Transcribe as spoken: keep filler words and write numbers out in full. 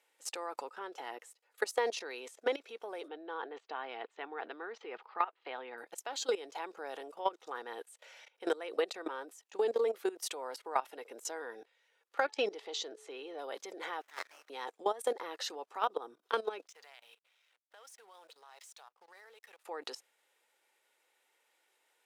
Historical context. For centuries, many people ate monotonous diets and were at the mercy of crop failure, especially in temperate and cold climates. In the late winter months, dwindling food stores were often a concern. Protein deficiency, though it didn't have yet, was an actual problem, unlike today. Those who owned livestock rarely could afford to